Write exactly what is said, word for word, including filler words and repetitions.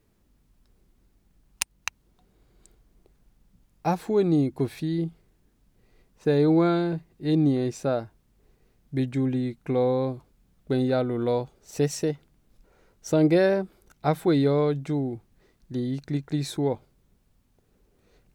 Afua ni kofi saiwa eni esa bejuli klo kpenyalu lo sese sange afua yo ju li klikli suo